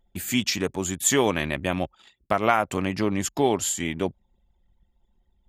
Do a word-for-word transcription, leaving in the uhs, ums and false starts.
difficile posizione, ne abbiamo parlato nei giorni scorsi, dopo